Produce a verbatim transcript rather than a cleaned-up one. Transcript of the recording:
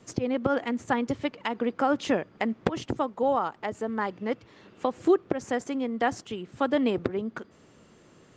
sustainable and scientific agriculture and pushed for Goa as a magnet for food processing industry for the neighboring countries.